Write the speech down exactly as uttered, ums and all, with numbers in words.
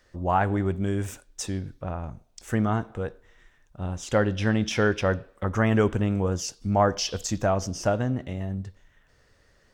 why we would move to uh, Fremont, but uh, started Journey Church. Our, our grand opening was March of two thousand seven, and